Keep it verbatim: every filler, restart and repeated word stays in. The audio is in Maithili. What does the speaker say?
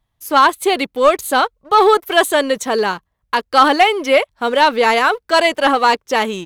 स्वास्थ्य रिपोर्टसँ बहुत प्रसन्न छलाह आ कहलनि जे हमरा व्यायाम करैत रहबाक चाही।